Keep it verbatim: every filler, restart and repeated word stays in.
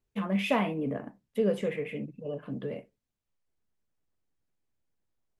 非常的善意的，这个确实是你说的很对。